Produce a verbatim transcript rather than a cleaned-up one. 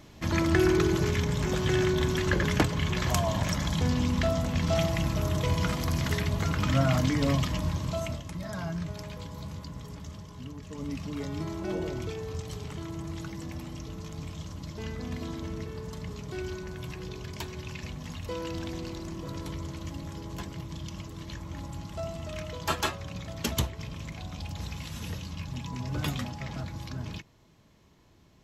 Grabe oh. Yan. Luto ni Kuya Nico.